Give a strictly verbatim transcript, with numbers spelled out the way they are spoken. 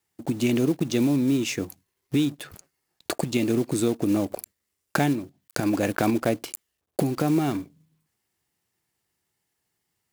Okugyenda orikugyema omu maisho baitu tikugyenda orikuza oku n'oku. Kanu kamugarukamu kati: "Kwonka maama